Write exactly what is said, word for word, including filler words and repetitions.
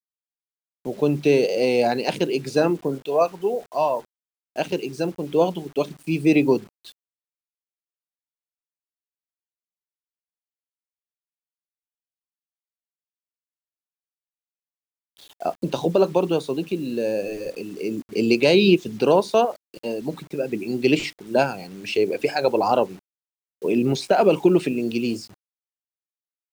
وكنت آه، يعني اخر اكزام كنت واخده اه اخر اكزام كنت واخده كنت واخد فيه فيري جود. انت خد بالك برضو يا صديقي، ال- ال- ال- اللي جاي في الدراسة آه، ممكن تبقى بالانجليش كلها، يعني مش هيبقى في حاجة بالعربي، والمستقبل كله في الانجليزي.